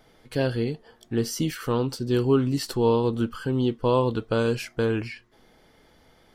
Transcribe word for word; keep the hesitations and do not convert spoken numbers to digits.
Carré, le Sea Front déroule l'histoire du premier port de pêche belge.